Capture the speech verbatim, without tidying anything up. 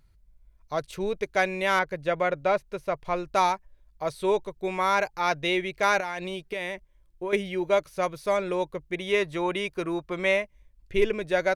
अछूत कन्याक जबरदस्त सफलता अशोक कुमार आ देविका रानीकेँ ओहि युगक सबसँ लोकप्रिय जोड़ीक रूपमे फिल्म जगतक लेल स्थापित कयलक।